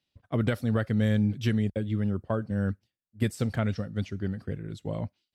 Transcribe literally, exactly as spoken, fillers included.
I would definitely recommend, Jimmy, that you and your partner get some kind of joint venture agreement created as well.